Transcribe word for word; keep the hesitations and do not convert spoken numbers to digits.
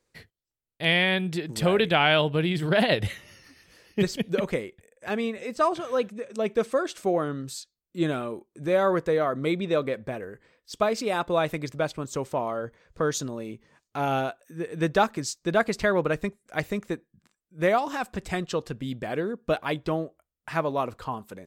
and right. Totodile, but he's red. this, okay, I mean, it's also like like the first forms, you know, they are what they are. Maybe they'll get better. Spicy Apple, I think, is the best one so far, personally. Uh, the, the duck is the duck is terrible, but I think I think that they all have potential to be better, but I don't have a lot of confidence.